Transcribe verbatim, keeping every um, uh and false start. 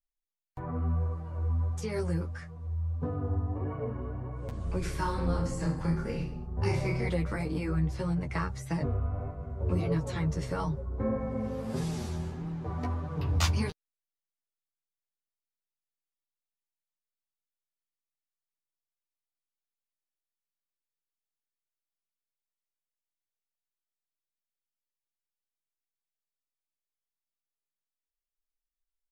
Dear Luke, we fell in love so quickly. I figured I'd write you and fill in the gaps that we didn't have time to fill. Here.